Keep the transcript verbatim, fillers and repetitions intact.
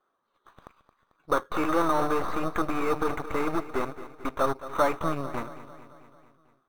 But children always seem to be able to play with them without frightening them.